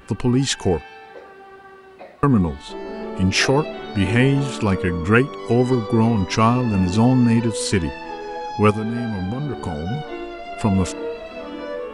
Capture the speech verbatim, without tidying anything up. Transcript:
the police corps. Criminals, in short, behaves like a great overgrown child in his own native city, where the name of Bundercombe, from the